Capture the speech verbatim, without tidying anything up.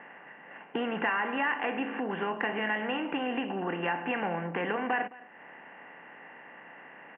In Italia è diffuso occasionalmente in Liguria, Piemonte, Lombardia.